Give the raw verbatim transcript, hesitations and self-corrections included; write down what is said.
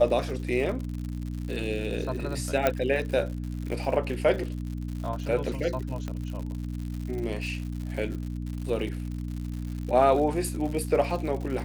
بعد عشرة ايام الساعة تلاتة الساعة تلاتة نتحرك الفجر. اه عشان تلاتة نوصل الساعة الفجر اتناشر ان شاء الله. ماشي، حلو، ظريف، و- وفي- وباستراحاتنا وكل